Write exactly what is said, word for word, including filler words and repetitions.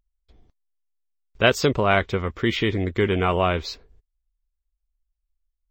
That simple act of appreciating the good in our lives